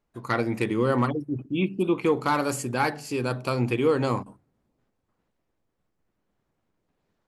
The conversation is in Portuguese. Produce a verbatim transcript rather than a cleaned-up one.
O cara do interior é mais difícil do que o cara da cidade se adaptar no interior? Não.